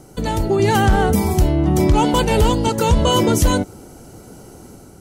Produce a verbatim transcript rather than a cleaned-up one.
Nanguya, kombo nelonga kombo